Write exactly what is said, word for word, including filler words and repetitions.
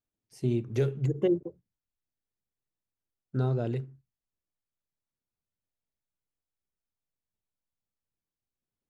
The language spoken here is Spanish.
Sí, yo, yo tengo, no, dale.